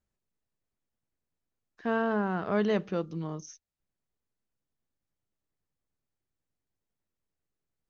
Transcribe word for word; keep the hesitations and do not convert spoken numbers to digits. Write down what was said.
Ha, öyle yapıyordunuz.